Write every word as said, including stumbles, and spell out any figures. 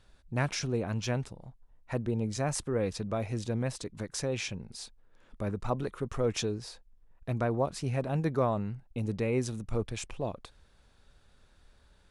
naturally ungentle, had been exasperated by his domestic vexations, by the public reproaches, and by what he had undergone in the days of the Popish plot.